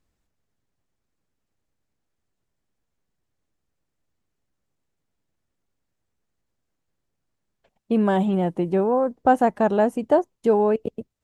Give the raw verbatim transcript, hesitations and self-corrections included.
Imagínate, yo para sacar las citas, yo voy.